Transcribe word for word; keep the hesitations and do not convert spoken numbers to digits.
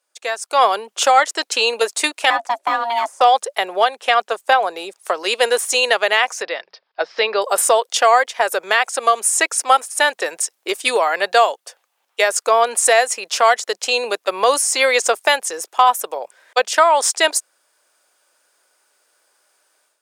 Gascon charged the teen with two counts of felony assault and one count of felony for leaving the scene of an accident. A single assault charge has a maximum six-month sentence if you are an adult. Gascon says he charged the teen with the most serious offenses possible, but Charles Stimps